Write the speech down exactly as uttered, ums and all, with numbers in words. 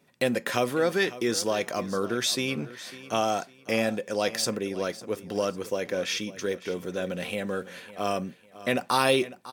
And the cover of it is like a murder scene, uh, and like somebody like with blood with like a sheet draped over them and a hammer. Um, and I